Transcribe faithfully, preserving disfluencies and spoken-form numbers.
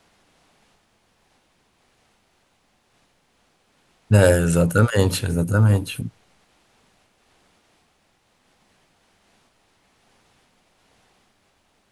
É, exatamente, exatamente.